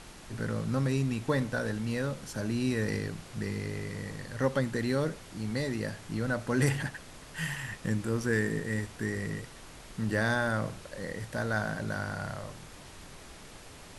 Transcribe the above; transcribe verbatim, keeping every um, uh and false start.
pero no me di ni cuenta del miedo. Salí de, de ropa interior y media y una polera. Entonces, este, ya eh, está la, la